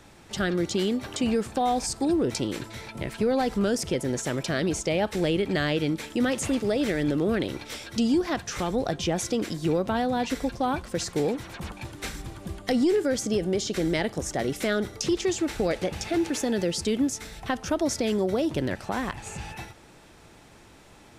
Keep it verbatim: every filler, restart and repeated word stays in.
time routine to your fall school routine. Now, if you're like most kids in the summertime, you stay up late at night and you might sleep later in the morning. Do you have trouble adjusting your biological clock for school? A University of Michigan medical study found teachers report that ten percent of their students have trouble staying awake in their class.